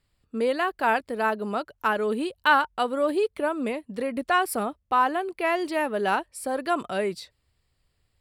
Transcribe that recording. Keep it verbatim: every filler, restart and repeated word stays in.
मेलाकार्त रागमक आरोही आ अवरोही क्रममे दृढ़तासँ पालन कयल जाय वला सरगम अछि।